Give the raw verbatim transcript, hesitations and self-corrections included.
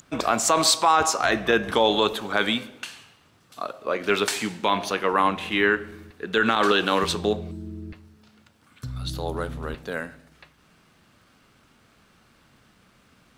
On some spots, I did go a little too heavy. Uh, like there's a few bumps like around here. They're not really noticeable. That's the old rifle right there.